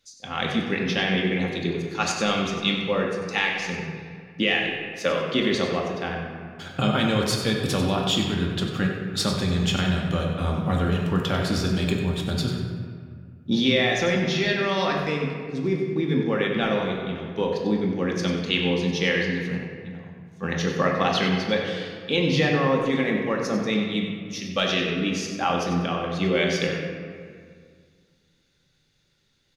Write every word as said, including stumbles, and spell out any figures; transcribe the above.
Uh, if you print in China, you're going to have to deal with customs and imports and tax. And yeah, so give yourself lots of time. Uh, I know it's it, it's a lot cheaper to, to print something in China, but um, are there import taxes that make it more expensive? Yeah, so in general, I think, because we've we've imported not only you know books, but we've imported some tables and chairs and different you know furniture for our classrooms. But in general, if you're going to import something, you should budget at least one thousand dollars U S or